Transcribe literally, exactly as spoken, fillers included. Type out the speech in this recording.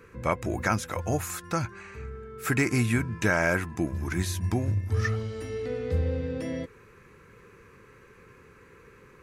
på ganska ofta, för det är ju där Boris bor.